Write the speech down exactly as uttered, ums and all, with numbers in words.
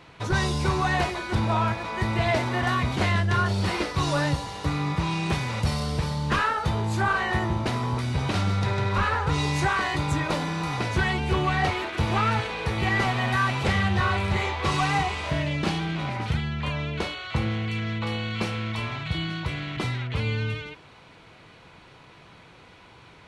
Drink away the part of the day that I cannot sleep away. I'm trying, I'm trying to drink away the part of the day that I cannot sleep away.